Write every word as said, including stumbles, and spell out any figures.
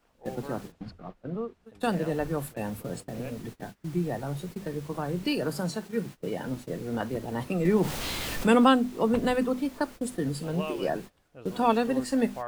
Det på teaterkunskapen. Då sönderdelar vi ofta en föreställning i olika delar och så tittar vi på varje del och sen sätter vi ihop det igen och ser hur de här delarna hänger ihop. Men om man, om, när vi då tittar på kostym som en del, då talar vi liksom mycket